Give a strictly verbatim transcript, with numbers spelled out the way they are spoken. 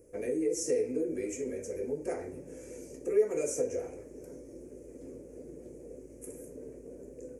essendo invece in mezzo alle montagne. Proviamo ad assaggiarla.